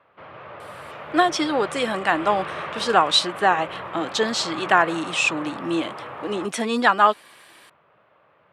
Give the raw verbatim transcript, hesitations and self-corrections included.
那其实我自己很感动，就是老师在呃真实意大利一书里面，你你曾经讲到。